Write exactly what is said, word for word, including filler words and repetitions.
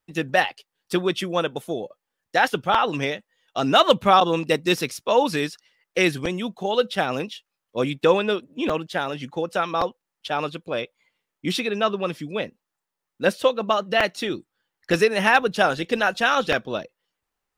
it back to what you wanted before. That's the problem here. Another problem that this exposes is when you call a challenge or you throw in the, you know, the challenge, you call timeout, challenge a play, you should get another one if you win. Let's talk about that too, because they didn't have a challenge. They could not challenge that play.